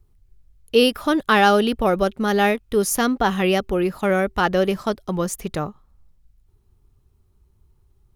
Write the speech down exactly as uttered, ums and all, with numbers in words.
এইখন আৰাৱলী পৰ্বতমালাৰ তোছাম পাহাৰীয়া পৰিসৰৰ পাদদেশত অৱস্থিত।